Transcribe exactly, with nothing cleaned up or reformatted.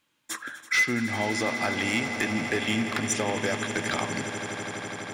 Schönhauser Allee in Berlin-Prenzlauer Berg begraben.